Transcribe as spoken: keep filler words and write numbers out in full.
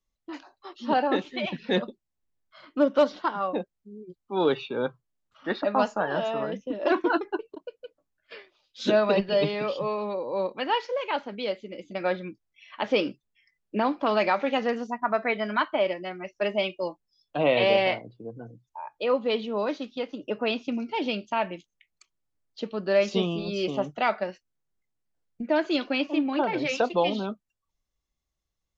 Foram cinco no total. Poxa, deixa eu passar essa, vai. Não, mas aí eu, o, o- Mas eu acho legal, sabia? Esse, esse negócio de. Assim, não tão legal, porque às vezes você acaba perdendo matéria, né? Mas, por exemplo, É, é, verdade, verdade. eu vejo hoje que, assim, eu conheci muita gente, sabe? Tipo, durante Sim, esse, essas sim. trocas. Então, assim, eu conheci Ah, muita Cara, isso é gente que. bom, né?